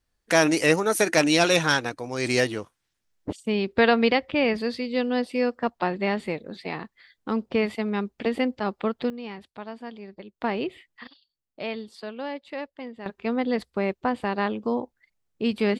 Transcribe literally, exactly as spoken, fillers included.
Cani- es una cercanía lejana, como diría yo. Sí, pero mira que eso sí yo no he sido capaz de hacer. O sea, aunque se me han presentado oportunidades para salir del país, el solo hecho de pensar que me les puede pasar algo y yo